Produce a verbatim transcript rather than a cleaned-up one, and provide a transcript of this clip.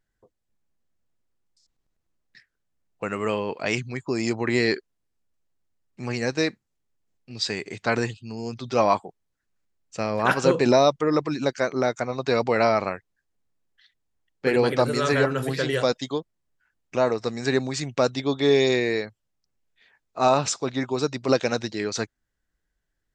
Bueno, pero ahí es muy jodido porque imagínate, no sé, estar desnudo en tu trabajo. O sea, vas a pasar Claro, pelada, pero la, poli- la, ca- la cana no te va a poder agarrar. pero Pero imagínate también trabajar sería en una muy fiscalía. simpático, claro, también sería muy simpático que hagas cualquier cosa, tipo la cana te llegue. O sea,